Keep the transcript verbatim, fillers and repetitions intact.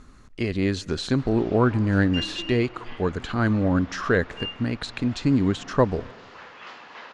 It is the simple, ordinary mistake or the time-worn trick that makes continuous trouble.